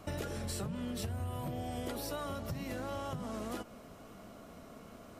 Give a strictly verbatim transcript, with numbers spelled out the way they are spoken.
समझाऊं साथिया।